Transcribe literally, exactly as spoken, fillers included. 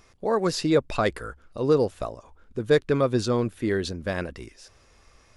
Or was he a piker, a little fellow, the victim of his own fears and vanities?